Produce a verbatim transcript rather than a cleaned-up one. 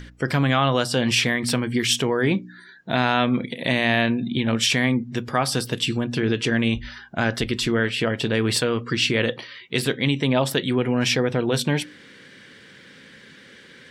for coming on, Alessa, and sharing some of your story. Um, and, you know, sharing the process that you went through, the journey uh, to get to where you are today. We so appreciate it. Is there anything else that you would want to share with our listeners?